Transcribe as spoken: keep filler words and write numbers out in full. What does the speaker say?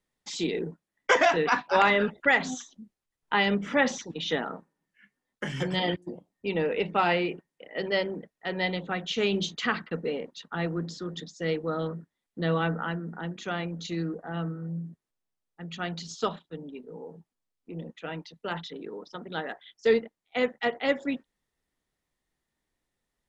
you. So, so I impress, I impress Michelle. And then, you know, if I, and then, and then if I change tack a bit, I would sort of say, well, no, I'm, I'm, I'm trying to, um, I'm trying to soften you, or, you know, trying to flatter you, or something like that. So at every